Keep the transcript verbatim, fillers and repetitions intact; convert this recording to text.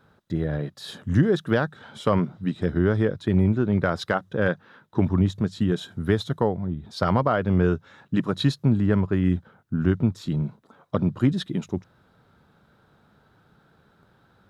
Det er et lyrisk værk, som vi kan høre her til en indledning, der er skabt af komponist Mathias Vestergaard i samarbejde med librettisten Lia-Marie Løbentin og den britiske instruktør